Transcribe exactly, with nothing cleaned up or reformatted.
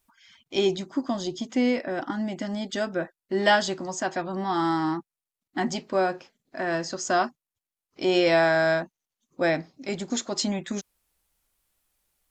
Et du coup, quand j'ai quitté euh, un de mes derniers jobs, là, j'ai commencé à faire vraiment un, un deep work euh, sur ça. Et euh, ouais. Et du coup, je continue toujours.